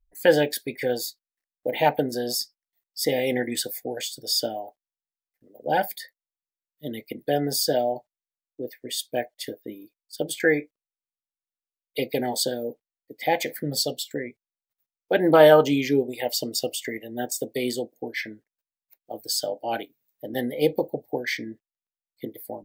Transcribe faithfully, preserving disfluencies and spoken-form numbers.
physics because what happens is, say I introduce a force to the cell from the left, and it can bend the cell with respect to the substrate. It can also detach it from the substrate. But in biology, usually we have some substrate, and that's the basal portion of the cell body. And then the apical portion can deform